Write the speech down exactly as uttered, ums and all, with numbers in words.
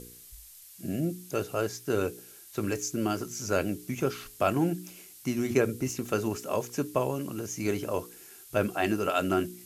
Mhm, das heißt, äh, zum letzten Mal sozusagen Bücherspannung, die du hier 'n bisschen versuchst aufzubauen und das sicherlich auch beim einen oder anderen